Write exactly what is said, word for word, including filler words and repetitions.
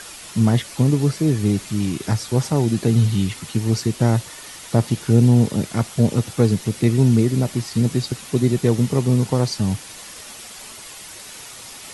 Mas quando você vê que a sua saúde está em risco, que você está tá ficando, a, a, por exemplo, eu teve um medo na piscina, pessoa que poderia ter algum problema no coração.